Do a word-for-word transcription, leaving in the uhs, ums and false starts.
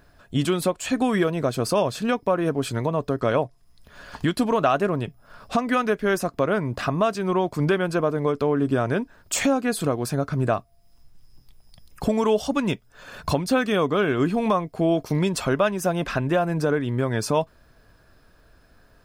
이준석 최고위원이 가셔서 실력 발휘해보시는 건 어떨까요? 유튜브로 나대로님, 황교안 대표의 삭발은 단마진으로 군대 면제받은 걸 떠올리게 하는 최악의 수라고 생각합니다. 콩으로 허브님, 검찰개혁을 의혹 많고 국민 절반 이상이 반대하는 자를 임명해서